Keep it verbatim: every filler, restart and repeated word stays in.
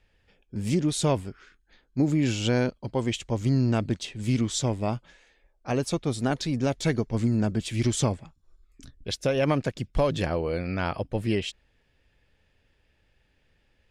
wirusowych. Mówisz, że opowieść powinna być wirusowa, ale co to znaczy i dlaczego powinna być wirusowa? Wiesz co, ja mam taki podział na opowieści.